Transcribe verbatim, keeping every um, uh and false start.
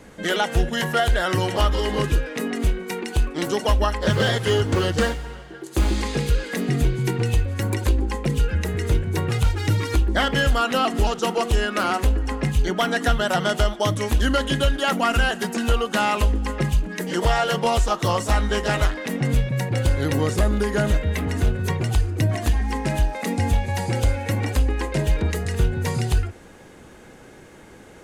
Ila fuku ife nelo mago mojo. Njokwa kwa ebe ke preje. Ebi mana kwa ojobo ke na alu. Igbanye kamera mebe mkpọtụ. Imegide ndị akwa red tinyelu galu. Iwale bossa ko sande Ghana. Iwo sande Ghana.